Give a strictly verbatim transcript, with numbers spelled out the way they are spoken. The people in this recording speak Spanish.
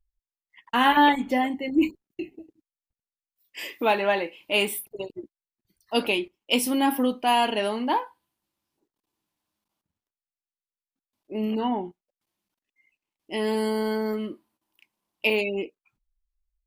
Ah, ya entendí. Vale, vale. Este, ok, ¿es una fruta redonda? No. Em, eh,